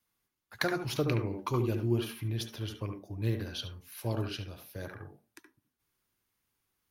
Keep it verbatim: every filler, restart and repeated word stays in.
A cada costat del balcó hi ha dues finestres balconeres amb forja de ferro.